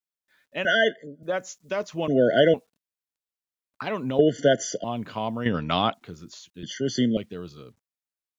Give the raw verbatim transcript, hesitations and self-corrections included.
And I that's that's one where I don't I don't know if that's on Comrie or not because it's it sure seemed like there was a